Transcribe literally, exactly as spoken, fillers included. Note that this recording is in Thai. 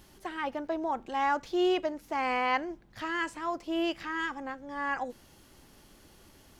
จ่ายกันไปหมดแล้วที่เป็นแสนค่าเช่าที่ค่าพนักงานโอ้